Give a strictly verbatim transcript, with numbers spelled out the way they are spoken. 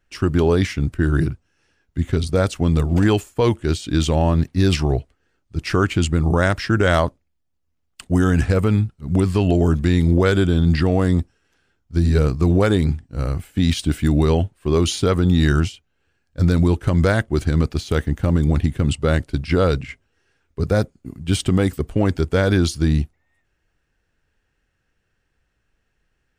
tribulation period, because that's when the real focus is on Israel. The church has been raptured out. We're in heaven with the Lord, being wedded and enjoying the uh, the wedding uh, feast, if you will, for those seven years. And then we'll come back with him at the second coming when he comes back to judge. But that, just to make the point that that is the